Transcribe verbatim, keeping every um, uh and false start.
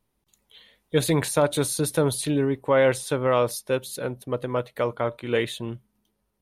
Using such a system still requires several steps and mathematical calculation.